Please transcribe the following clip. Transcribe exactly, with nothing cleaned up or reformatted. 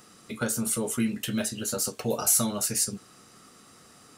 Any questions, feel free to message us at support at sonar system.